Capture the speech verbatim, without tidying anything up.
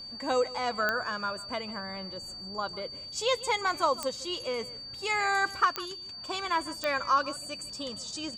coat ever. Um, I was petting her and just loved it. She is ten months old, so she is pure puppy. Came in as a stray on August sixteenth. She's